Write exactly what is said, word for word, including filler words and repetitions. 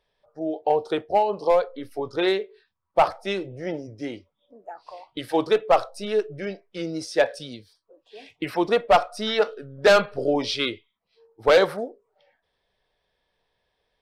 Pour entreprendre, il faudrait partir d'une idée. Il faudrait partir d'une initiative. Okay. Il faudrait partir d'un projet. Voyez-vous?